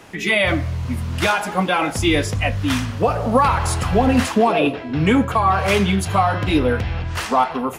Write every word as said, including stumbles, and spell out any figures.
Jam, you've got to come down and see us at the What Rocks twenty twenty new car and used car dealer, Rock River.